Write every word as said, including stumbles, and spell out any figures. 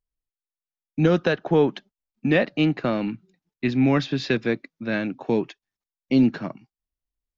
Note that, quote, net income is more specific than, quote, income.